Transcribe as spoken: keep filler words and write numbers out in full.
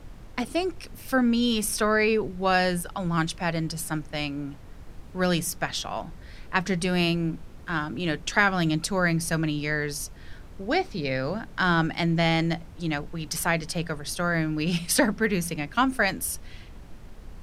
I think for me, Story was a launchpad into something really special. After doing, um, you know, traveling and touring so many years with you, um, and then, you know, we decided to take over Story and we started producing a conference.